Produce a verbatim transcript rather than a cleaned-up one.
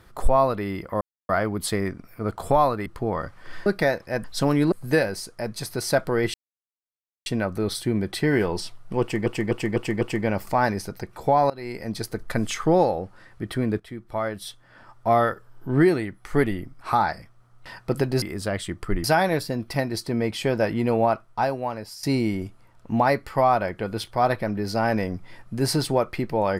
quality, or I would say the quality poor. Look at, at so when you look at this, at just the separation of those two materials, what you're, what you're, what you're, what you're, what you're going to find is that the quality and just the control between the two parts are really pretty high. But the design is actually pretty. Designer's intent is to make sure that, you know what, I want to see my product, or this product I'm designing, this is what people are